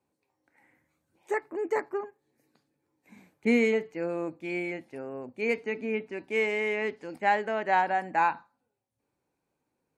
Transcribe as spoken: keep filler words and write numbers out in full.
짜꿍짜꿍. 길쭉 길쭉 길쭉 길쭉 길쭉 잘도 잘한다.